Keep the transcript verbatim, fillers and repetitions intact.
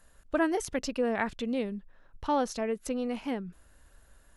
But on this particular afternoon, Paula started singing a hymn.